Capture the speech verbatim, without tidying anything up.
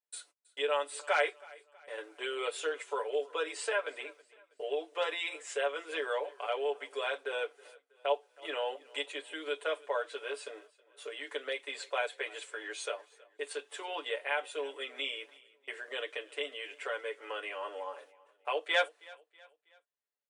get on Skype and do a search for Old Buddy seventy, Old Buddy seventy. I will be glad to help, you know, get you through the tough parts of this, and so you can make these splash pages for yourself. It's a tool you absolutely need if you're going to continue to try and make money online. I hope you have